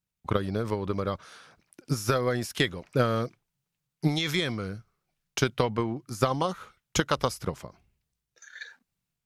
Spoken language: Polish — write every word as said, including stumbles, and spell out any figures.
Ukrainy, Wołodymyra Zełenskiego. Nie wiemy, czy to był zamach, czy katastrofa.